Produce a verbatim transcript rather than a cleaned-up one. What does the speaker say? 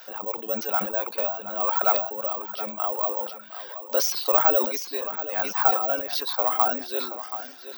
برضه بنزل اعملها كان انا اروح العب كوره او الجيم او او او بس الصراحه لو جيت يعني الحق انا نفسي الصراحه انزل